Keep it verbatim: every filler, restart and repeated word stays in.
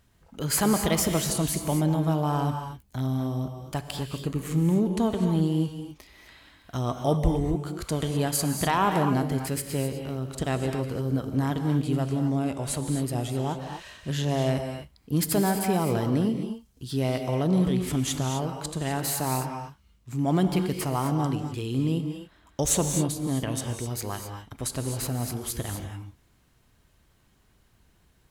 Sama pre seba, že som si pomenovala uh, taký ako keby vnútorný uh, oblúk, ktorý ja som práve na tej ceste, uh, ktorá vedla uh, Národným divadlom mojej osobnej zažila, že inscenácia Leny je o Leni Riefenstahl, ktorá sa v momente, keď sa lámali dejiny, osobnostne rozhodla zle a postavila sa na zlú stranu.